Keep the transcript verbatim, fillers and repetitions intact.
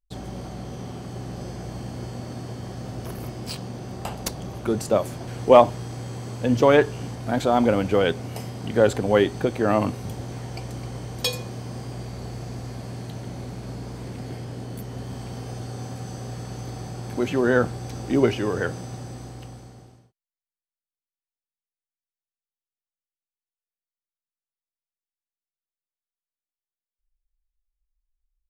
Good stuff. Well, enjoy it. Actually, I'm going to enjoy it. You guys can wait. Cook your own. Wish you were here. You wish you were here.